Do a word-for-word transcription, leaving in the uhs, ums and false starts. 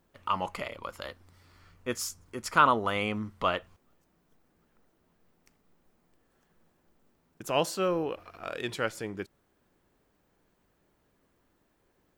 I'm okay with it. It's it's kind of lame, but it's also uh, interesting that